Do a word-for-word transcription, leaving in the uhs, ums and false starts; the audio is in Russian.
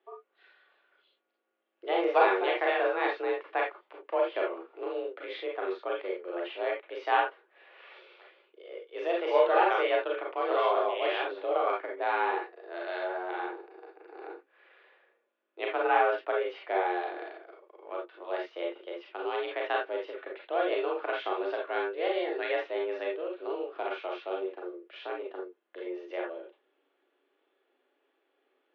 Я не знаю, мне как-то, знаешь, на это так похеру. Ну, пришли там, сколько их было, человек пятьдесят. Из этой ситуации я только понял, что очень здорово, когда э, мне понравилась политика вот властей, такие, типа, ну они хотят войти в Капитолий, ну хорошо, мы закроем двери, но если они зайдут, ну хорошо, что они там, что они там, блин, сделают.